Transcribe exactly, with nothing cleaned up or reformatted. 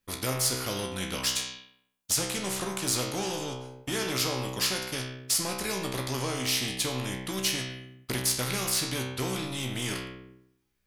вдался холодный дождь. Закинув руки за голову, я лежал на кушетке, смотрел на проплывающие темные тучи, представлял себе дольний мир.